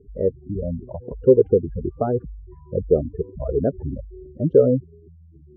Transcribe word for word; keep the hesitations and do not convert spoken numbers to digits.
at the end of October twenty twenty-five. I joined Pip Molyneux. Enjoy!